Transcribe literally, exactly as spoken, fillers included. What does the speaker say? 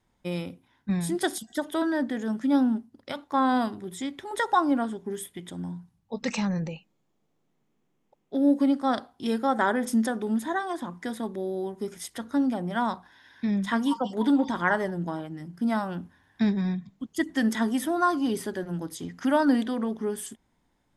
응. 진짜 직접 쩌는 애들은 그냥 약간 뭐지? 통제광이라서 그럴 수도 있잖아. 어떻게 하는데? 오, 그러니까 얘가 나를 진짜 너무 사랑해서 아껴서 뭐 이렇게 집착하는 게 아니라 응, 자기가 모든 걸 다 알아야 되는 거야, 얘는. 그냥 응, 응. 어쨌든 자기 손아귀에 있어야 되는 거지. 그런 의도로 그럴 수.